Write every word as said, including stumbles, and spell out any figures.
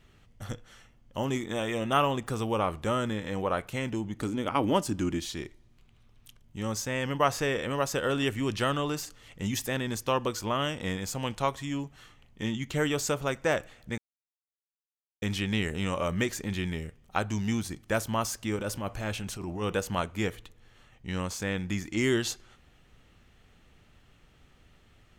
only, you know, not only because of what I've done and, and what I can do, because nigga, I want to do this shit. You know what I'm saying? Remember I said, remember I said earlier, if you a journalist and you standing in the Starbucks line and, and someone talk to you and you carry yourself like that, nigga, engineer, you know, a mix engineer. I do music. That's my skill. That's my passion to the world. That's my gift. You know what I'm saying? These ears.